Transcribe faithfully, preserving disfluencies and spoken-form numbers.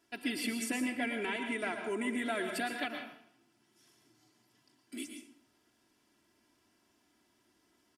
ती शिवसैनिकांनी नाही दिला, कोणी दिला विचार करा.